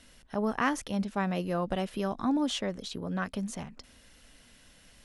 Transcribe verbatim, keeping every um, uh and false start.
I will ask Aunt if I may go, but I feel almost sure that she will not consent.